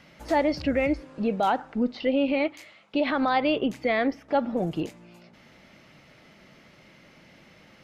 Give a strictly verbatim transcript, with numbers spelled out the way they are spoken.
सारे स्टूडेंट्स ये बात पूछ रहे हैं कि हमारे एग्ज़ाम्स कब होंगे।